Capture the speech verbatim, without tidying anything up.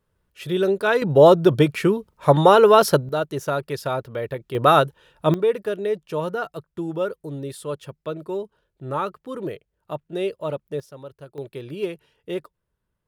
श्रीलंकाई बौद्ध भिक्षु हम्मालवा सद्दातिसा के साथ बैठक के बाद, अम्बेडकर ने चौदह अक्टूबर उन्नीस सौ छप्पन को नागपुर में अपने और अपने समर्थकों के लिए एक